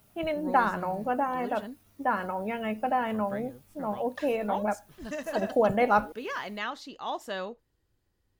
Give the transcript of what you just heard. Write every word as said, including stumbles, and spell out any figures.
พี่นินด่าน้องก็ได้แบบด่าน้องยังไงก็ได้น้องน้องโอเคน้องแบบสมควรได้รับ But yeah, and now she also